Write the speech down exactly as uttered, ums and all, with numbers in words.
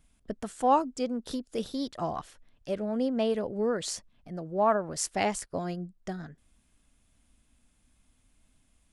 But the fog didn't keep the heat off. It only made it worse, and the water was fast going done.